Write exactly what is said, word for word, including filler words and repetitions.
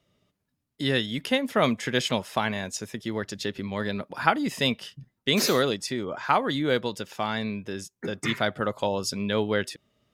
Yeah, you came from traditional finance. I think you worked at J P Morgan. How do you think, being so early too, how are you able to find this, the DeFi protocols and know where to